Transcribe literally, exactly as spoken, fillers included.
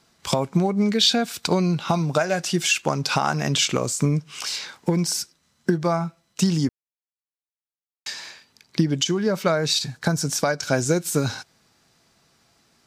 Brautmodengeschäft und haben relativ spontan entschlossen, uns über die Liebe. Liebe Julia, vielleicht kannst du zwei, drei Sätze